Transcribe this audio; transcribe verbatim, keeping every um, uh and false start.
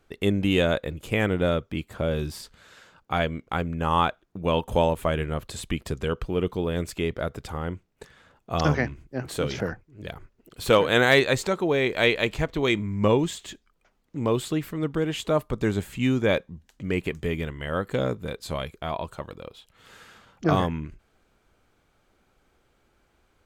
India and Canada because I'm I'm not well qualified enough to speak to their political landscape at the time. Um, okay, yeah, so that's yeah, fair. Yeah. So, and I, I stuck away. I, I kept away most, mostly from the British stuff, but there's a few that make it big in America. That so I I'll cover those. Okay. Um.